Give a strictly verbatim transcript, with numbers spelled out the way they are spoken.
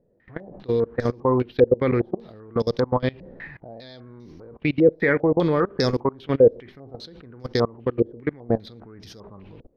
তো তেওঁলোকৰ ৱেবছাইটৰ পৰা লৈছোঁ আৰু লগতে মই পি ডি এফ শ্বেয়াৰ কৰিব নোৱাৰোঁ, তেওঁলোকৰ কিছুমান ৰেষ্ট্ৰিকশ্যনছ আছে, কিন্তু মই তেওঁলোকৰ পৰা লৈছোঁ বুলি মই মেনশ্যন কৰি দিছোঁ আপোনালোকক।